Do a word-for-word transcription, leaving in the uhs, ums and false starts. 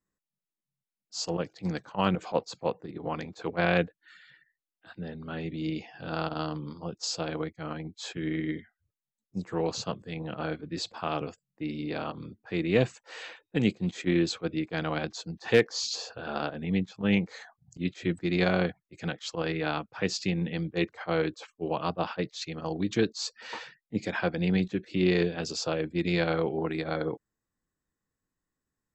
selecting the kind of hotspot that you're wanting to add. And then maybe, um, let's say we're going to draw something over this part of the um, P D F. Then you can choose whether you're going to add some text, uh, an image link, YouTube video. You can actually uh, paste in embed codes for other H T M L widgets. You can have an image appear, as I say, video, audio,